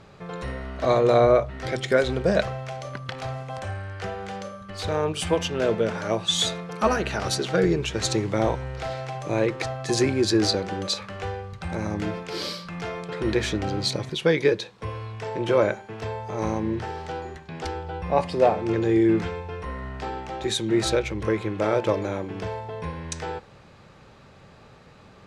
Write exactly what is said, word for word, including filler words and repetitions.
I'll uh, catch you guys in a bit. So I'm just watching a little bit of House. I like House. It's very interesting about like diseases and um, conditions and stuff. It's very good. Enjoy it. Um, after that, I'm going to do some research on Breaking Bad on um,